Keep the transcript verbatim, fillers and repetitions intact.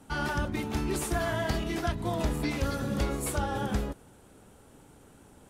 E segue na confiança.